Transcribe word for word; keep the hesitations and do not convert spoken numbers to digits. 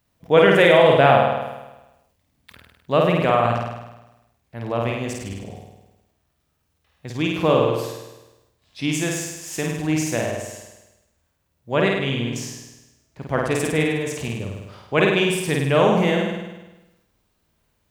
What are they all about? Loving God and loving his people. As we close, Jesus simply says what it means to participate in his kingdom, what it means to know him